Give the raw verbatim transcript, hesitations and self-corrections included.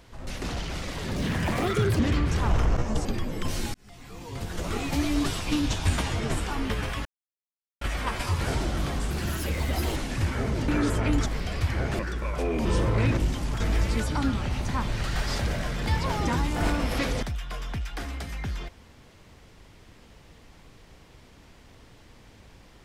Radiant's middle tower has fallen. Radiant's ancient is under attack. Radiant's ancient is under attack. Dire victory.